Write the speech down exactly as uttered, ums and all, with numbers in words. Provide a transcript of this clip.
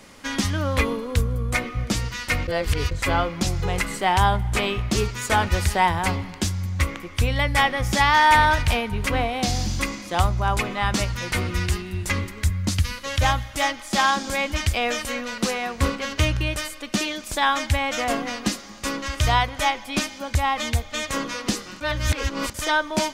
The sound movement sound, play it's on the sound. To kill another sound anywhere. Sound while when I make the champion sound really everywhere. With the bigots to kill sound better. Started that G, we got nothing. Run it, some move